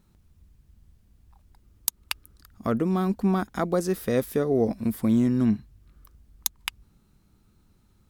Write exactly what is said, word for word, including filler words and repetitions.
Ɔdomankoma abɔdze fɛɛfɛw wɔ mfonyin no mu.